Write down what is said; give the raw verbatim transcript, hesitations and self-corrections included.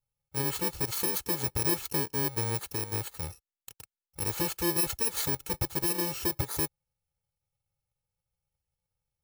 перешли в Херсонскую, Запорожскую и Донецкую области. Российские войска в сутки потеряли еще пятьсот